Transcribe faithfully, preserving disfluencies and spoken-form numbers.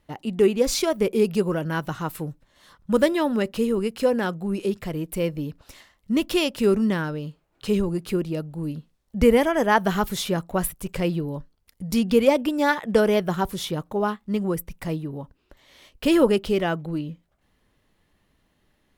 indo iria ciothe ingĩgũra na thahabu. Mũthenya ũmwe kĩihũ gĩkĩona ngui ĩikarĩte thĩ. Nĩkĩĩ kĩũru nawe? Kĩihũ gĩkĩũria ngui. Ndĩrerorera thahabu ciakwa citikaiywo. Ndingĩrĩa nginya ndore thahabu ciakwa nĩguo citikaiywo. Kĩihũ gĩkĩra ngui.